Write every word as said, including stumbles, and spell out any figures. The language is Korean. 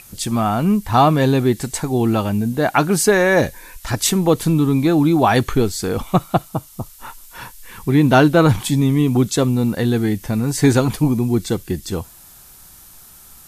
지만 다음 엘리베이터 타고 올라갔는데 아 글쎄 닫힌 버튼 누른 게 우리 와이프였어요. 우리 날다람쥐님이 못 잡는 엘리베이터는 세상 누구도 못 잡겠죠.